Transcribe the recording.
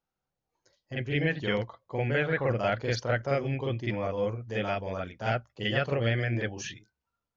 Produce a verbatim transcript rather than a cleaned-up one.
En primer lloc, convé recordar que es tracta d'un continuador de la modalitat que ja trobem en Debussy.